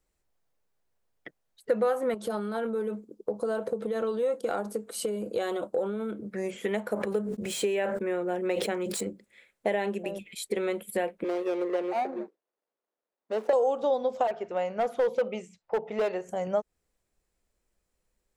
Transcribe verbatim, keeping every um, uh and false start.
İşte bazı mekanlar böyle o kadar popüler oluyor ki artık şey yani onun büyüsüne kapılıp bir şey yapmıyorlar mekan için. Herhangi bir Evet. geliştirme, düzeltme, yenilemek. Aynen. Mesela orada onu fark ettim. Hani nasıl olsa biz popüleriz. Hani